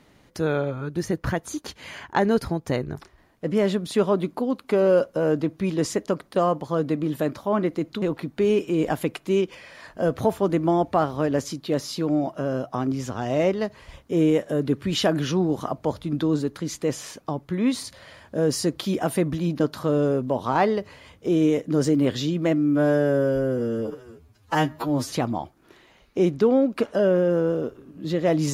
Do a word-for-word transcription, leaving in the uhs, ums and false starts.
euh, de cette pratique à notre antenne? Eh bien, je me suis rendu compte que euh, depuis le sept octobre deux mille vingt-trois, on était tous occupés et affectés euh, profondément par euh, la situation euh, en Israël. Et euh, depuis, chaque jour apporte une dose de tristesse en plus, euh, ce qui affaiblit notre euh, morale et nos énergies, même euh, inconsciemment. Et donc, euh, j'ai réalisé